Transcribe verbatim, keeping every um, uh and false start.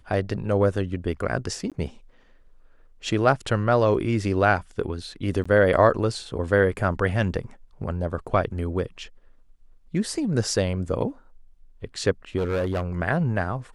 I didn't know whether you'd be glad to see me." She laughed her mellow, easy laugh that was either very artless or very comprehending. One never quite knew which. "You seem the same, though, except you're a young man now, of